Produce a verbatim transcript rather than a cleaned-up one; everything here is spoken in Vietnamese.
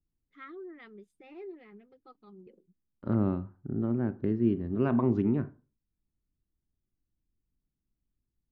tháo nó ra, mày xé nó ra nó mới có công dụng. Ờ, nó là cái gì này? Nó là băng dính à?